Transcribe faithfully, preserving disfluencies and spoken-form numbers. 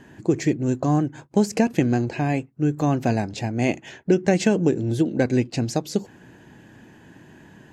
Của chuyện nuôi con, podcast về mang thai, nuôi con và làm cha mẹ, được tài trợ bởi ứng dụng đặt lịch chăm sóc sức khỏe.